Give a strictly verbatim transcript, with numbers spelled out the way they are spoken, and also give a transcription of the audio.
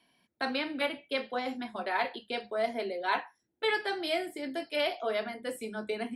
También ver qué puedes mejorar y qué puedes delegar, pero también siento que obviamente si no tienes